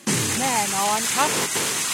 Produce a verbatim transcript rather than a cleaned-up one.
แน่นอนครับ